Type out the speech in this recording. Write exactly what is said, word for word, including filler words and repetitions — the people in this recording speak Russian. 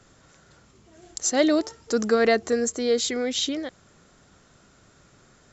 салют тут говорят ты настоящий мужчина